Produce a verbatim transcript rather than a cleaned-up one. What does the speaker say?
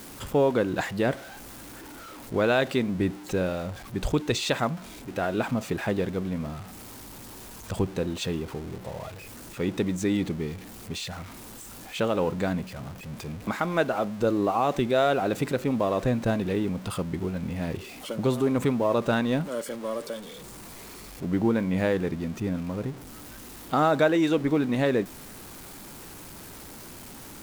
فوق الأحجار، ولكن بت بتخت الشحم بتاع اللحمة في الحجر قبل ما تخت الشيء فوق طوالي، فأنت بتزيته بالشحم. شغلة أورجانيك كمان فهمتني. محمد عبد العاطي قال على فكرة في مباراتين تاني لأي منتخب بيقول النهائي، وقصده إنه في مباراة تانية في مباراة تانية وبيقول النهائي لأرجنتين المغرب. آه قال أي زول بيقول النهائي